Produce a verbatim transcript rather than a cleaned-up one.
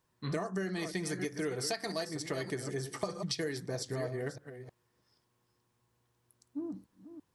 Mm-hmm. There aren't very many things that get through it. A second lightning strike is, is probably Jerry's best draw here. Hmm.